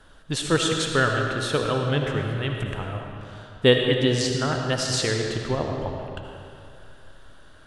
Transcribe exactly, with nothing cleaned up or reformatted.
This first experiment is so elementary and infantile that it is not necessary to dwell upon it.